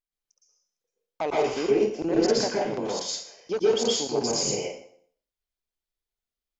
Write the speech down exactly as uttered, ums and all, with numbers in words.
El fruit no és carnós i acostuma a ser